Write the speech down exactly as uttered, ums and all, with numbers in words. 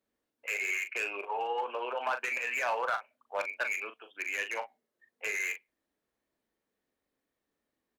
eh, que duró, no duró más de media hora, cuarenta minutos diría yo. Eh,